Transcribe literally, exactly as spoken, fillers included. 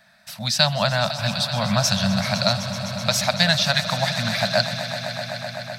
وسام وأنا هالأسبوع ما سجلنا حلقة، بس حبينا نشارككم واحدة من حلقات